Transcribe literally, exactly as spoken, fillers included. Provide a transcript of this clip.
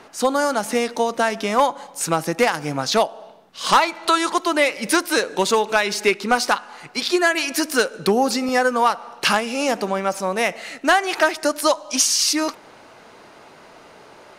そのような成功体験を積ませてあげましょう。はい。ということで、いつつご紹介してきました。いきなりいつつ同時にやるのは大変やと思いますので、何か一つを一週間